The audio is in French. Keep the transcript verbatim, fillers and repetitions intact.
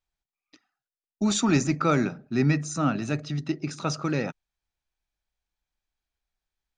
Où sont les écoles, les médecins, les activités extrascolaires?